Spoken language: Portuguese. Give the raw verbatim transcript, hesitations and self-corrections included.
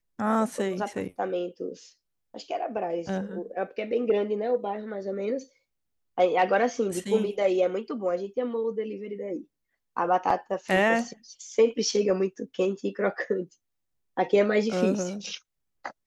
Ah, Os sei, sei. apartamentos. Acho que era Brás. Aham. o- É porque é bem grande, né? O bairro, mais ou menos. Aí, agora sim, de Sim. comida aí é muito bom. A gente amou o delivery daí. A batata frita É? se- sempre chega muito quente e crocante. Aqui é mais difícil. Aham.